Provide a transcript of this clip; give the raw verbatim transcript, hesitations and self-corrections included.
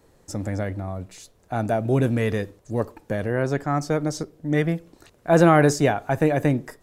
Some things I acknowledge um, that would have made it work better as a concept, maybe. As an artist, yeah, I think I think